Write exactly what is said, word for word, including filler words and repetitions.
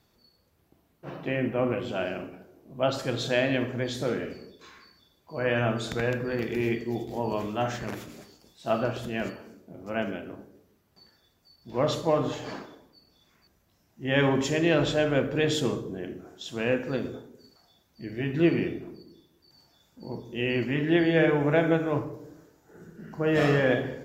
tim događajem, vaskrsenjem Hristovim, koje nam sledili i u ovom našem sadašnjem vremenu. Gospod je učinio sebe prisutnim, svetlim i vidljivim. I vidljiv je u vremenu koje je